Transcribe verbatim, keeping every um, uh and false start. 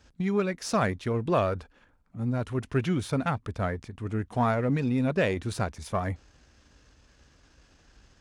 you will excite your blood, and that would produce an appetite it would require a million a day to satisfy.